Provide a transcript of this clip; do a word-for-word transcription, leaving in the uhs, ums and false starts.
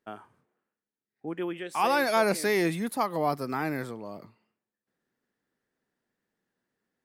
Uh, who did we just? All say? I gotta okay. say is you talk about the Niners a lot.